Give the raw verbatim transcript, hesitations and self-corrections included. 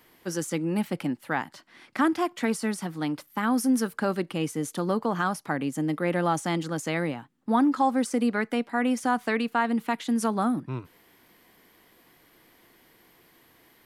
was a significant threat. Contact tracers have linked thousands of COVID cases to local house parties in the greater Los Angeles area. One Culver City birthday party saw thirty-five infections alone. Mm.